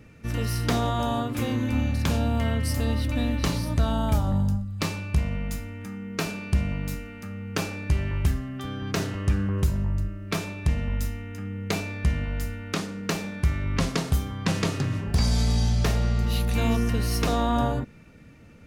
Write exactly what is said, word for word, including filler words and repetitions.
Es war Winter, als ich mich sah. Ich glaub, es war